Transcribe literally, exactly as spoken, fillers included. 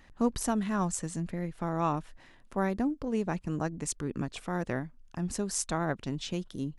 Hope some house isn't very far off, for I don't believe I can lug this brute much farther. I'm so starved and shaky.